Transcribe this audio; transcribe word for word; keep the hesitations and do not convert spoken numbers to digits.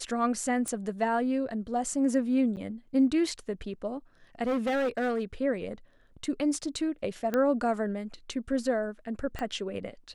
strong sense of the value and blessings of union induced the people, at a very early period, to institute a federal government to preserve and perpetuate it.